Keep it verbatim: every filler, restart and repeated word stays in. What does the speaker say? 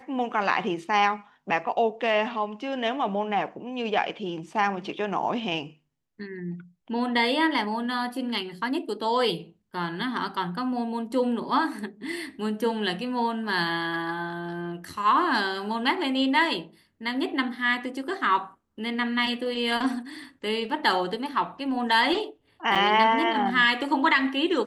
môn còn lại thì sao? Bà có ok không? Chứ nếu mà môn nào cũng như vậy thì sao mà chịu cho nổi hèn. Ừ. Môn đấy á, là môn ờ, chuyên ngành khó nhất của tôi. Còn nó họ còn có môn môn chung nữa. Môn chung là cái môn mà khó, ờ, môn Mác Lênin đấy. Năm nhất năm hai tôi chưa có học, nên năm nay tôi ờ, tôi bắt đầu tôi mới học cái môn đấy. Tại vì năm nhất năm À, hai tôi không có đăng ký được